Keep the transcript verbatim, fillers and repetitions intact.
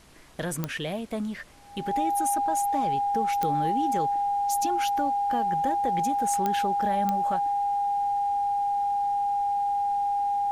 размышляет о них и пытается сопоставить то, что он увидел, с тем, что когда-то где-то слышал краем уха.